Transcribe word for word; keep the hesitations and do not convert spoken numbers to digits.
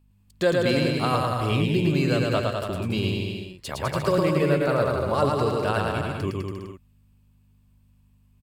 ఆ పెయింటింగ్ మీదంతా తుమ్మి చెమటతో నిండిన తన రుమాలతో దాన్ని తుడు